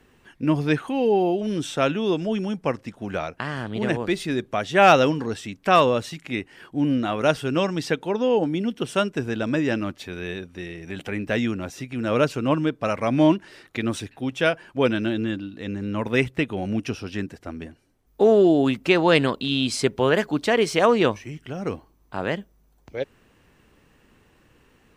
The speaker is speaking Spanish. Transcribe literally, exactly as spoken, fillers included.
nos dejó un saludo muy, muy particular. Ah, mira Una vos. especie de payada, un recitado, así que un abrazo enorme. Y se acordó minutos antes de la medianoche de, de, del treinta y uno, así que un abrazo enorme para Ramón, que nos escucha, bueno, en, en, el, en el nordeste, como muchos oyentes también. Uy, qué bueno. ¿Y se podrá escuchar ese audio? Sí, claro. A ver.